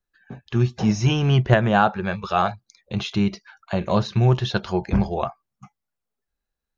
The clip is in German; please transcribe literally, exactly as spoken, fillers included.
Durch die semipermeable Membran entsteht ein osmotischer Druck im Rohr.